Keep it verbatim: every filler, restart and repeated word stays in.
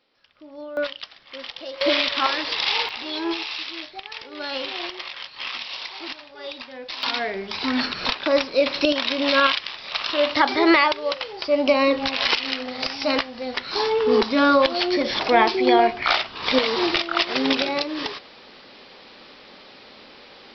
who was taking cars, being like put away their cars. Because if they did not tap him, I will send them, send them those to scrapyard too. And then